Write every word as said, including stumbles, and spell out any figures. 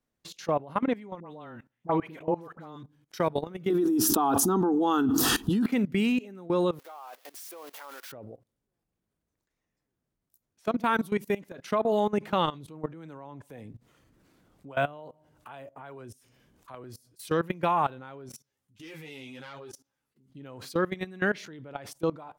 trouble. How many of you want to learn how we can overcome trouble? Let me give you these thoughts. Number one, you can be in the will of God and still encounter trouble. Sometimes we think that trouble only comes when we're doing the wrong thing. Well, I, I was I was serving God and I was giving and I was, you know, serving in the nursery, but I still got